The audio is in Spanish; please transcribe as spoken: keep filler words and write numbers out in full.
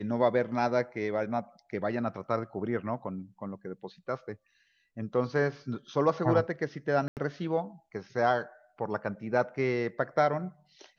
no va a haber nada que vayan a, que vayan a tratar de cubrir, ¿no? Con, con lo que depositaste. Entonces, solo asegúrate ah. que si te dan el recibo, que sea por la cantidad que pactaron,